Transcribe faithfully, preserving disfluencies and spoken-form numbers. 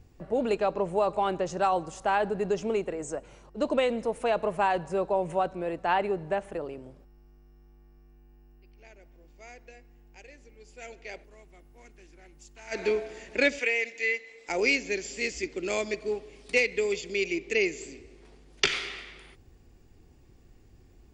A República aprovou a Conta Geral do Estado de dois mil e treze. O documento foi aprovado com o voto maioritário da Frelimo. Declaro aprovada a resolução que aprova a Conta Geral do Estado referente ao exercício econômico de dois mil e treze.